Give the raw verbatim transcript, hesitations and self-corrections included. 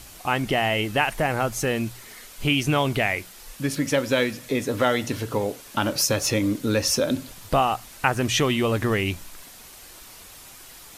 I'm gay. That's Dan Hudson. He's non-gay. This week's episode is a very difficult and upsetting listen. But, as I'm sure you'll agree,